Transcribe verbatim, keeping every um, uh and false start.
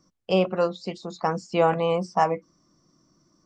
eh, producir sus canciones, sabe